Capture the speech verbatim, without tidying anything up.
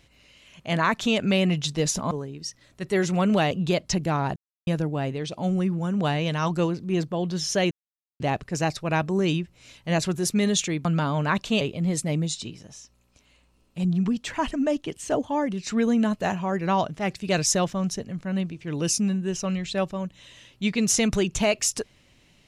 and I can't manage this on believes that there's one way, get to God. The other way, there's only one way, and I'll go be as bold as to say that because that's what I believe, and that's what this ministry on my own, I can't, and his name is Jesus. And we try to make it so hard. It's really not that hard at all. In fact, if you got a cell phone sitting in front of you, if you're listening to this on your cell phone, you can simply text